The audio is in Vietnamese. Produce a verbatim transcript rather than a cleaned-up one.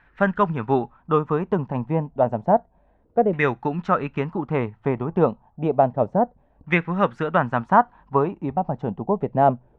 phân công nhiệm vụ đối với từng thành viên đoàn giám sát. Các đại biểu cũng cho ý kiến cụ thể về đối tượng, địa bàn khảo sát, việc phối hợp giữa đoàn giám sát với Ủy ban Mặt trận Tổ quốc Việt Nam,